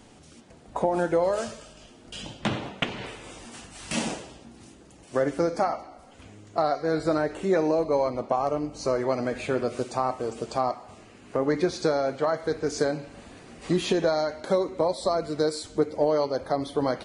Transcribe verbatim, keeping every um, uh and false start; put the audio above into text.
Corner door. Ready for the top. Uh, there's an IKEA logo on the bottom, so you want to make sure that the top is the top. But we just uh, dry fit this in. You should uh, coat both sides of this with oil that comes from IKEA.